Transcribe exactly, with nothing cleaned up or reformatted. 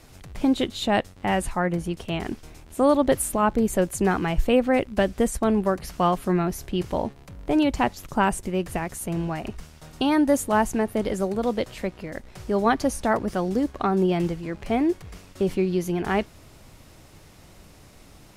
pinch it shut as hard as you can. It's a little bit sloppy, so it's not my favorite, but this one works well for most people. Then you attach the clasp the exact same way. And this last method is a little bit trickier. You'll want to start with a loop on the end of your pin. If you're using an eye